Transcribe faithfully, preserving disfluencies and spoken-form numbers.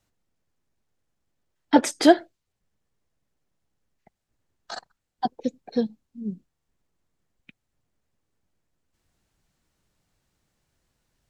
하트트? 하트트. 음.